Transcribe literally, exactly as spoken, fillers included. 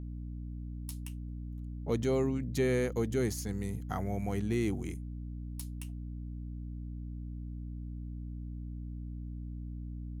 Ọjọ́rú jẹ́ ọjọ́ ìsinmi àwọn ọmọ ilé-ìwé.